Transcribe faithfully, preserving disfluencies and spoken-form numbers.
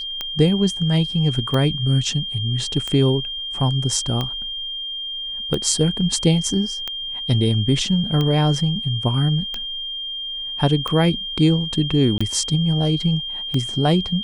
There was the making of a great merchant in Mister Field from the start. But circumstances and ambition-arousing environment had a great deal to do with stimulating his latent